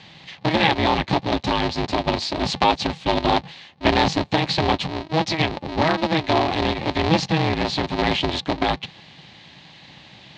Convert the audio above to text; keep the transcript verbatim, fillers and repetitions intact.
We're going to have you on a couple of times until those uh, spots are filled up. Vanessa, thanks so much. Once again, wherever they go, and if you missed any of this information, just go back